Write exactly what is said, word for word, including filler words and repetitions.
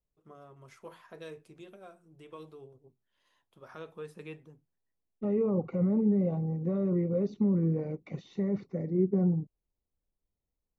م- مشروع حاجة كبيرة دي برضو تبقى حاجة كويسة جدا. أيوة، وكمان يعني ده بيبقى اسمه الكشاف تقريبا.